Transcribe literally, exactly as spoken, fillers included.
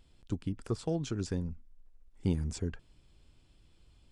"To keep the soldiers in," he answered.